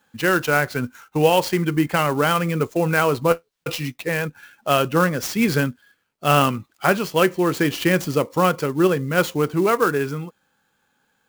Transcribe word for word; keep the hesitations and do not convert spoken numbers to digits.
Jarrett Jackson, who all seem to be kind of rounding into form now as much as you can uh, during a season. Um, I just like Florida State's chances up front to really mess with whoever it is. And